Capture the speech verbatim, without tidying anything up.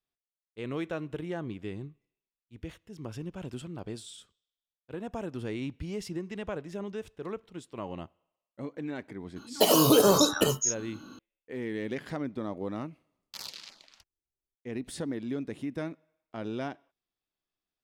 Ενώ ήταν τρία μηδέν, οι παίχτες μας δεν επαρετούσαν να παίζουν. Ρε δεν επαρετούσαν, η πίεση δεν την επαρετήσαν ούτε δευτερόλεπτο στον αγώνα. Είναι ακριβώς έτσι. Δηλαδή... Ελέγχαμε τον αγώνα, ερίψαμε λίγο ταχύτητα, αλλά